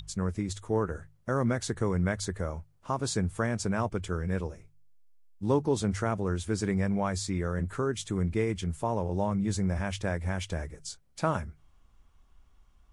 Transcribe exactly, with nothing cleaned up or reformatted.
its northeast corridor, Aeromexico in Mexico, Havas in France and Alpatur in Italy. Locals and travelers visiting N Y C are encouraged to engage and follow along using the hashtag hashtag its time.